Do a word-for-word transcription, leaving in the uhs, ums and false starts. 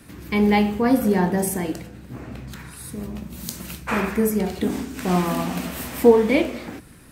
and likewise the other side. So like this you have to uh, fold it.